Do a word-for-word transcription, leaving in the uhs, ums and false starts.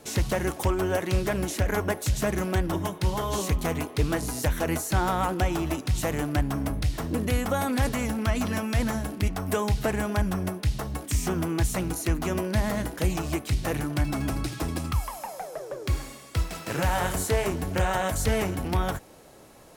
Şeker kollarından şerbet içermen, şekeri emez zahri sal meyli içermen. Divanadır meylemene bitti permen, düşünmesen sevgimle kayya gidermen. Rakse, rakse, mak